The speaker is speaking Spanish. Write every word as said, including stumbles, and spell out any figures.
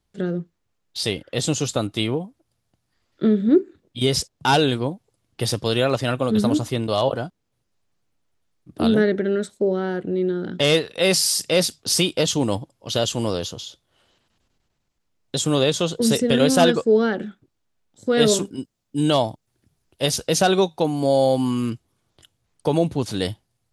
Entrado. Sí, es un sustantivo Ujú, y es algo que se podría relacionar con lo que estamos ujú. haciendo ahora, ¿vale? Vale, pero no es jugar ni nada. Es, es, es- sí, es uno, o sea, es uno de esos. Es uno de esos, Un se- pero es sinónimo de algo, jugar. es, Juego. no, es, es algo como, mm, como un puzzle.